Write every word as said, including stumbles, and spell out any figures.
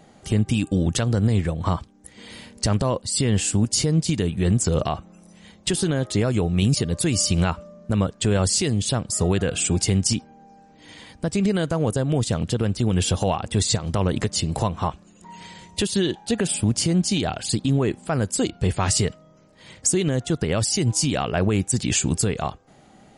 填第五章的内容哈，讲到献赎愆祭的原则啊，就是呢，只要有明显的罪行啊，那么就要献上所谓的赎愆祭。那今天呢，当我在默想这段经文的时候啊，就想到了一个情况哈，就是这个赎愆祭啊，是因为犯了罪被发现，所以呢，就得要献祭啊，来为自己赎罪啊。